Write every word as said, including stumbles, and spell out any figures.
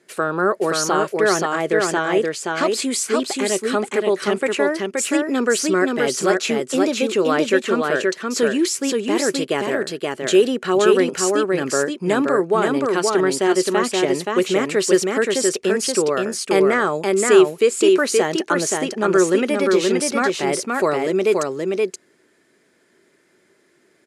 Firmer or Firmer softer, or softer on, either, on side, either side helps you sleep, helps you at, a sleep comfortable at a comfortable temperature. Sleep Number sleep Smart number Beds smart let you beds individualize, let you individualize your, comfort, your comfort, so you sleep, so you better, sleep together. better together. J D Power J D ranked Power Sleep Number number one number in customer in satisfaction, satisfaction with mattresses, with mattresses purchased, purchased in store. And now, and now save fifty percent on the Sleep Number limited edition smart bed for a limited for a limited.